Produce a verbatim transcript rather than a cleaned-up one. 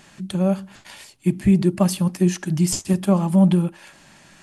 heures et puis de patienter jusqu'à dix-sept heures avant de,